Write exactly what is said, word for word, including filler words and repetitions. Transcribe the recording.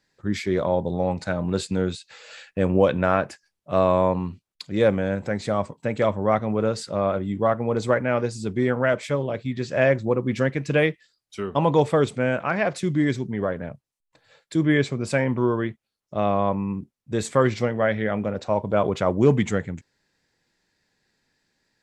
Appreciate all the longtime listeners and whatnot. Um, yeah, man. Thanks y'all. For, thank y'all for rocking with us. Uh, are you rocking with us right now? This is a beer and rap show. Like he just asked, what are we drinking today? Sure. I'm gonna go first, man. I have two beers with me right now. Two beers from the same brewery. Um, this first drink right here, I'm going to talk about, which I will be drinking